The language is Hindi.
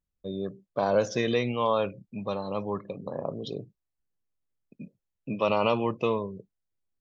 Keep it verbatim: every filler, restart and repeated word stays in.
ये पैरासेलिंग और बनाना बोट करना है यार मुझे। बनाना बोट तो